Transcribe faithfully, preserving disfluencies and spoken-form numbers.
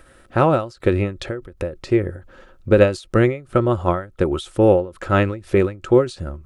How else could he interpret that tear but as springing from a heart that was full of kindly feeling towards him?